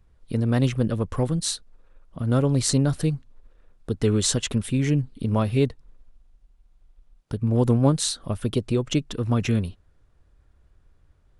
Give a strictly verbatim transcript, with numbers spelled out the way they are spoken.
in the management of a province, I not only see nothing, but there is such confusion in my head that more than once I forget the object of my journey.